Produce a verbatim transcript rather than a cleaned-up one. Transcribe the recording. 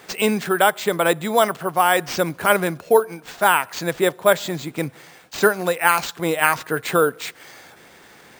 introduction, but I do want to provide some kind of important facts. And if you have questions, you can certainly ask me after church.